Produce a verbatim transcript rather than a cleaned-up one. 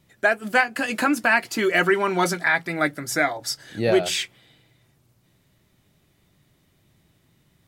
That that it comes back to everyone wasn't acting like themselves, yeah. which